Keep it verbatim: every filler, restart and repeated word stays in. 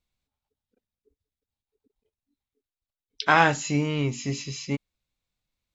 Ah, sí, sí, sí, sí.